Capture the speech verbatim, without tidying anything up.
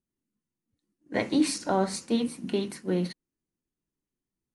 The East or State Gateway